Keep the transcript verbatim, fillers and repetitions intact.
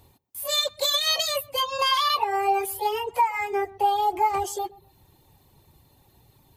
Si quieres dinero, lo siento, no te gossip.